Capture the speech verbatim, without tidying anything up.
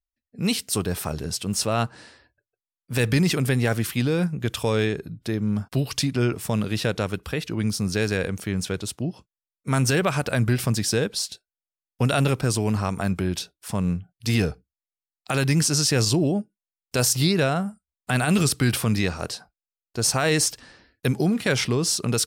nicht so der Fall ist. Und zwar, wer bin ich und wenn ja, wie viele? Getreu dem Buchtitel von Richard David Precht, übrigens ein sehr, sehr empfehlenswertes Buch. Man selber hat ein Bild von sich selbst und andere Personen haben ein Bild von dir. Allerdings ist es ja so, dass jeder ein anderes Bild von dir hat. Das heißt, im Umkehrschluss, und das